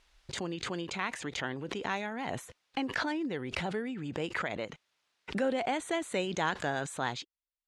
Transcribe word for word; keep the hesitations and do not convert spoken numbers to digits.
twenty twenty tax return with the I R S and claim the recovery rebate credit. Go to ssa.gov slash